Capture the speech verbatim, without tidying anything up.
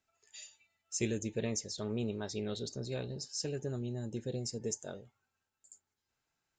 Si las diferencias son mínimas y no sustanciales, se les denomina diferencias de estado.